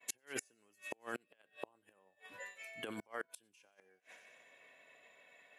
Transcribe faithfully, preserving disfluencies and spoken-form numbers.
Harrison was born at Bonhill, Dunbartonshire.